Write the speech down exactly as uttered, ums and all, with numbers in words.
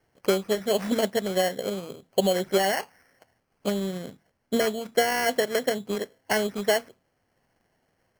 que es eso, maternidad eh, como deseada. Eh, me gusta hacerle sentir a mis hijas